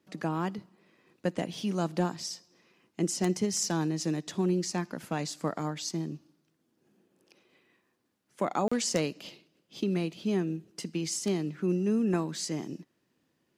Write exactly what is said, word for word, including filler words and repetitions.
God, but that he loved us and sent his Son as an atoning sacrifice for our sin. For our sake, he made him to be sin who knew no sin,